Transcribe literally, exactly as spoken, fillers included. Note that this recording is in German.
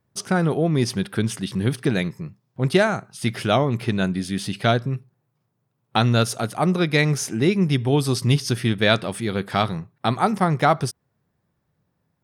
kleine Omis mit künstlichen Hüftgelenken. Und ja, sie klauen Kindern die Süßigkeiten. Anders als andere Gangs legen die Bosos nicht so viel Wert auf ihre Karren. Am Anfang gab es